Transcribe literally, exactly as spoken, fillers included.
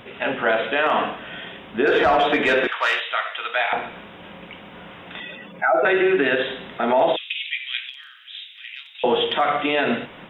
and press down. This helps to get the clay stuck to the bath. As I do this, I'm also keeping my arms, my elbows tucked in